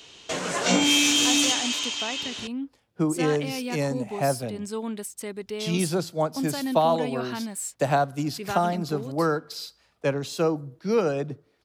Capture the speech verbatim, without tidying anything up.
Als er ein Stück weiter ging, who sah er is Jakobus, in heaven. Den Sohn des Zebedäus, Jesus wants und his seinen Bruder followers Johannes. To have these kinds of works that are so good